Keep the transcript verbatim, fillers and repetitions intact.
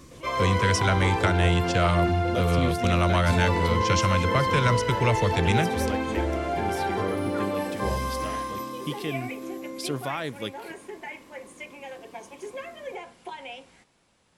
interesele americane aici, până la Marea Neagră și așa mai departe, le-am speculat foarte bine.